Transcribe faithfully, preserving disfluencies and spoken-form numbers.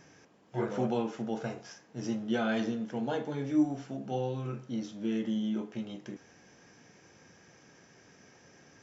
on football football fans as in ya as in from my point of view football is very opinionated